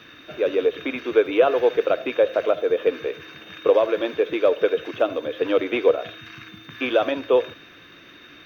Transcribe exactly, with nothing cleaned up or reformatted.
Y el espíritu de diálogo que practica esta clase de gente. Probablemente siga usted escuchándome, señor Idígoras. Y lamento